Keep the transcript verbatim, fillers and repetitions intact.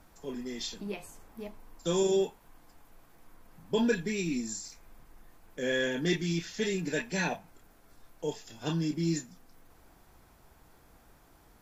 pollination. Yes. Yep. So bumblebees uh, maybe filling the gap of honeybees